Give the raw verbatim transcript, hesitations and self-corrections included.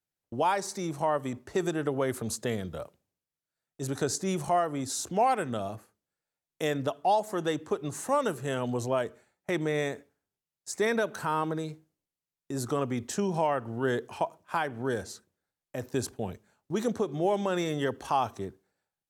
why Steve Harvey pivoted away from stand-up is because Steve Harvey's smart enough, and the offer they put in front of him was like, hey man, stand-up comedy is gonna be too hard, ri- high risk at this point. We can put more money in your pocket